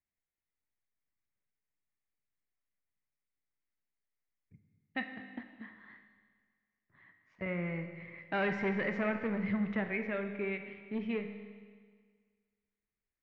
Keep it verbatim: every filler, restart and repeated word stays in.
Sí. Ay, sí, esa, esa parte me dio mucha risa porque dije,